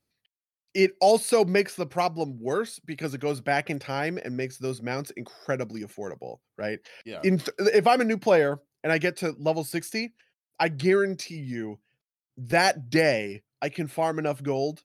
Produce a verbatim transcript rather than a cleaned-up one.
it also makes the problem worse because it goes back in time and makes those mounts incredibly affordable, right? Yeah. In th- if I'm a new player and I get to level sixty, I guarantee you that day I can farm enough gold